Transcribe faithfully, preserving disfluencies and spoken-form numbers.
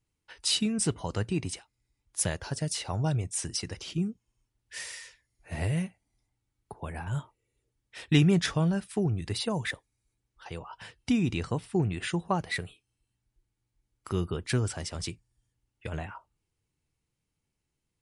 亲自跑到弟弟家，在他家墙外面仔细的听。哎，果然啊，里面传来妇女的笑声，还有啊弟弟和妇女说话的声音。哥哥这才相信，原来啊